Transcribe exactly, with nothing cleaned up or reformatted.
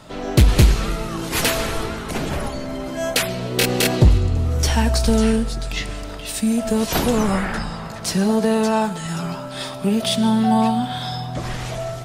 Tax the rich, feed the poor, till they're on their own, reach no more.